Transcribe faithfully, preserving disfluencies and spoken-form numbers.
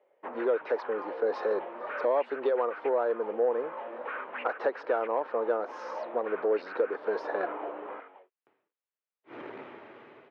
You got to text me with your first head. So I often get one at four a m in the morning. A text going off, and I go, one of the boys has got their first head.